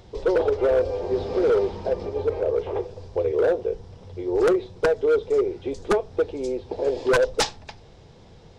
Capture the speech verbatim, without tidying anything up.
Told the ground his skills acting as a parachute. When he landed, he raced back to his cage. He dropped the keys and grabbed the